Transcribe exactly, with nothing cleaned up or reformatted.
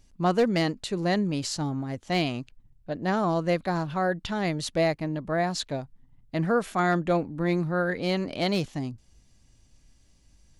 Mother meant to lend me some, I think, but now they've got hard times back in Nebraska, and her farm don't bring her in anything."